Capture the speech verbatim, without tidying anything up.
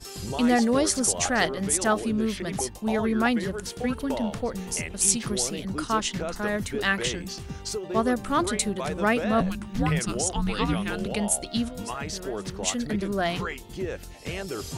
In their noiseless tread and stealthy movements, we are reminded of the frequent importance of secrecy and caution prior to action, while their promptitude at the right moment warns us, on the other hand, against the evils of hesitation and delay.